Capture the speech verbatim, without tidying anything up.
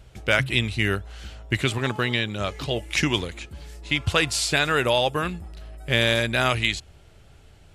back in here because we're going to bring in uh, Cole Cubelic. He played center at Auburn, and now he's